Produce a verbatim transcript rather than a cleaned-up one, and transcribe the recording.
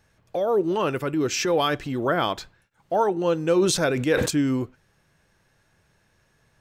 R one, if I do a show I P route, R one knows how to get to